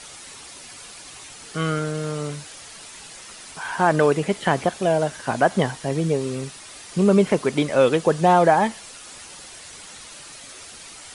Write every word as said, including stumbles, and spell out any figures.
Ừm, Hà Nội thì khách sạn chắc là, là khá đắt nhỉ, tại vì những nhưng mà mình phải quyết định ở cái quận nào đã.